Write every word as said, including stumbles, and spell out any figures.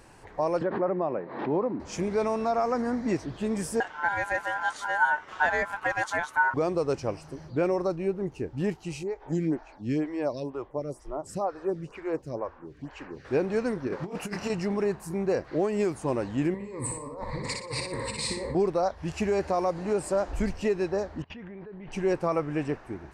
Alacaklarımı alayım. Doğru mu? Şimdi ben onları alamıyorum bir. İkincisi Uganda'da çalıştım. Ben orada diyordum ki bir kişi günlük yemeğe aldığı parasına sadece bir kilo et alabiliyor. Bir kilo. Ben diyordum ki bu Türkiye Cumhuriyeti'nde on yıl sonra, yirmi yıl sonra burada bir kilo et alabiliyorsa Türkiye'de de iki günde bir kilo et alabilecek diyordum.